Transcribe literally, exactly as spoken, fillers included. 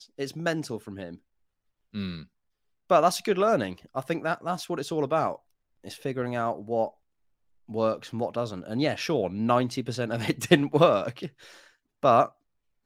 It's mental from him. Mm. But that's a good learning. I think that that's what it's all about. It's figuring out what works and what doesn't. And yeah, sure, ninety percent of it didn't work. But